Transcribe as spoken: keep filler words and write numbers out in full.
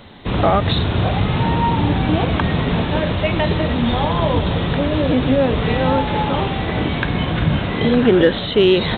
Fox. You can just see